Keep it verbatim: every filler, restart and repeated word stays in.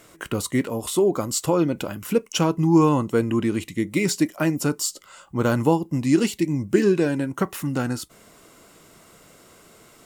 Das geht auch so ganz toll mit einem Flipchart nur und wenn du die richtige Gestik einsetzt und mit deinen Worten die richtigen Bilder in den Köpfen deines